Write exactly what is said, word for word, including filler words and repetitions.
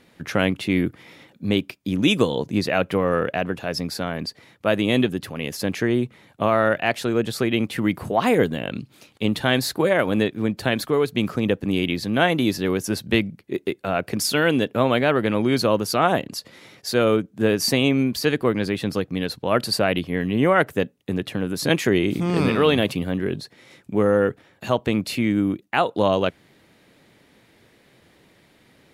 We're trying to make illegal these outdoor advertising signs by the end of the twentieth century are actually legislating to require them in Times Square. When the, when Times Square was being cleaned up in the eighties and nineties, there was this big uh, concern that, oh my God, we're going to lose all the signs. So the same civic organizations like Municipal Art Society here in New York that in the turn of the century, hmm. in the early nineteen hundreds, were helping to outlaw like